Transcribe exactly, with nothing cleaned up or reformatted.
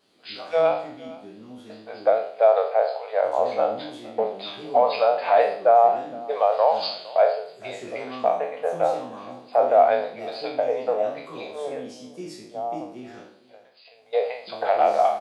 Für dann das Highschool-Jahr im Ausland. Und Ausland heißt da immer noch, meistens die englischsprachigen Länder, es hat da eine gewisse Veränderung gegeben. Ja, ein bisschen mehr hin zu Kanada.